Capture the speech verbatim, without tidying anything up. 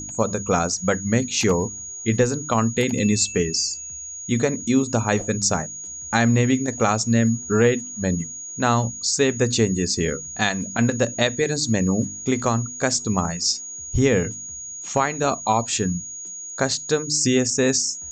for the class, but make sure it doesn't contain any space. You can use the hyphen sign. I am naming the class name Red Menu. Now save the changes here, and under the Appearance menu, click on Customize. Here, find the option Custom C S S